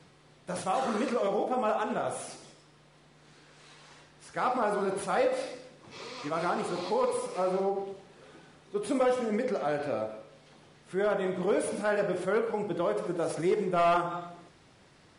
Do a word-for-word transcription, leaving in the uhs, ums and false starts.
Das war auch in Mitteleuropa mal anders. Es gab mal so eine Zeit, die war gar nicht so kurz, also so zum Beispiel im Mittelalter. Für den größten Teil der Bevölkerung bedeutete das Leben da